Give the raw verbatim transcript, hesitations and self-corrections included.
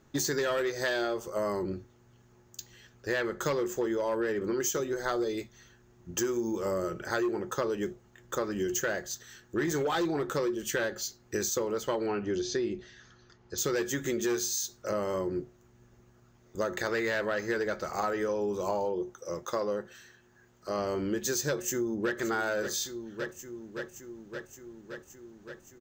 You see they already have um, they have it colored for you already, but let me show you how they do uh, how you want to color your color your tracks. The reason why you want to color your tracks is so that's why I wanted you to see, is so that you can just um, like how they have right here, they got the audios all uh, color. Um, it just helps you recognize you, rec you, rec you, rec you, rec you, rec you, rec you.